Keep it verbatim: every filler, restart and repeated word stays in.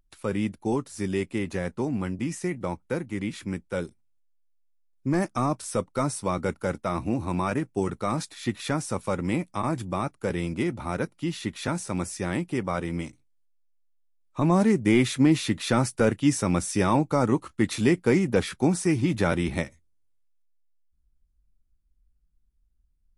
फरीदकोट जिले के जैतो मंडी से डॉक्टर गिरीश मित्तल। मैं आप सबका स्वागत करता हूं हमारे पॉडकास्ट शिक्षा सफर में। आज बात करेंगे भारत की शिक्षा समस्याएं के बारे में। हमारे देश में शिक्षा स्तर की समस्याओं का रुख पिछले कई दशकों से ही जारी है।